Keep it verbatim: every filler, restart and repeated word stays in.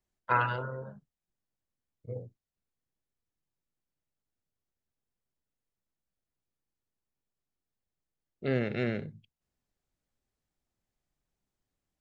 啊，嗯嗯嗯